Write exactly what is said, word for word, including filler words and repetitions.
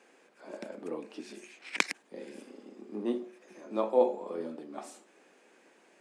ブログ記事にのを読んでみます。